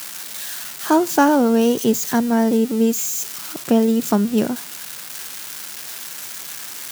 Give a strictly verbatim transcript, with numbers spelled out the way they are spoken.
How far away is Amaryllis Valley from here?